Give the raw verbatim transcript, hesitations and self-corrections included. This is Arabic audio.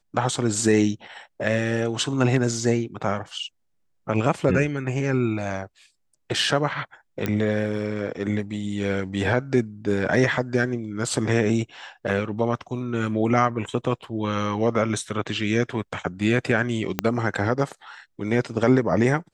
ده حصل ازاي؟ آه وصلنا لهنا ازاي؟ ما تعرفش. الغفلة مم. دايما هي ال- الشبح اللي اللي بي بيهدد أي حد، يعني من الناس اللي هي إيه، آه، ربما تكون مولعة بالخطط ووضع الاستراتيجيات والتحديات يعني قدامها كهدف، وإن هي تتغلب عليها.